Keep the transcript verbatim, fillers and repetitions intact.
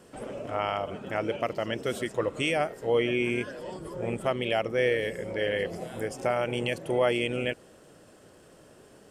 a, al departamento de psicología. Hoy un familiar de, de, de esta niña estuvo ahí en el